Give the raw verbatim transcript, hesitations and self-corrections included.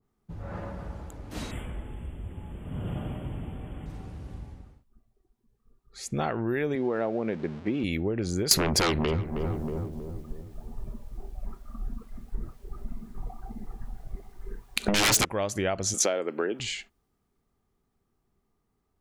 It's not really where I wanted to be. Where does this one take me? Just across the opposite side of the bridge.